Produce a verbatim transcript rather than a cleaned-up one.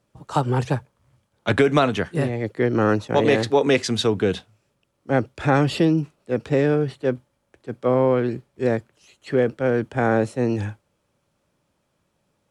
God, manager. A good manager? Yeah, yeah a good manager. What yeah. makes what makes him so good? Uh, passion, the players, the the ball, like triple passing.